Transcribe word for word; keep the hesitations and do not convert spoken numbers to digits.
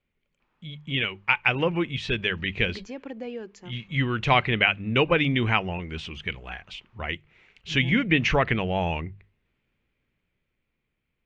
you know, I, I love what you said there because you, you were talking about nobody knew how long this was going to last, right? So mm-hmm. you've been trucking along